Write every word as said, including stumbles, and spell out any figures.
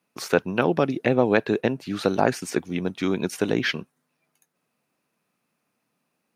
that nobody ever read the end-user license agreement during installation.